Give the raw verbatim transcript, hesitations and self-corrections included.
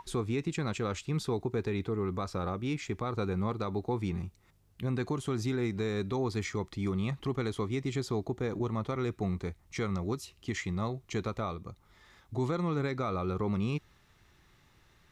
sovietice în același timp să ocupe teritoriul Basarabiei și partea de nord a Bucovinei. În decursul zilei de douăzeci și opt iunie, trupele sovietice se ocupe următoarele puncte: Cernăuți, Chișinău, Cetatea Albă. Guvernul regal al României